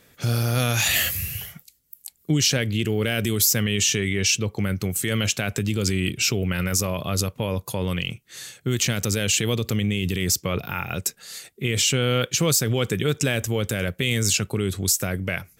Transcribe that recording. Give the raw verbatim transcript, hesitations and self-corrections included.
Uh, újságíró, rádiós személyiség és dokumentumfilmes, tehát egy igazi showman ez a, az a Paul Colony. Ő csinált az első évadot, ami négy részből állt. És, és valószínűleg volt egy ötlet, volt erre pénz, és akkor őt húzták be.